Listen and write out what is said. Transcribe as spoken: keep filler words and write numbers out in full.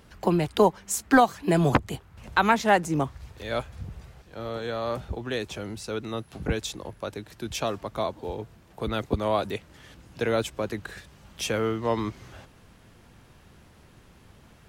Kommer to sploh ne moti. A imaš rad zimo? Ja, ja, ja oblečem se nadpoprečno, pa tek tudi šal pa kapo, ko ne ponavadi. Drugač pa tek, če imam